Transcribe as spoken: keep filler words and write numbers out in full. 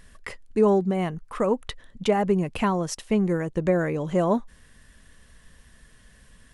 the old man croaked, jabbing a calloused finger at the burial hill.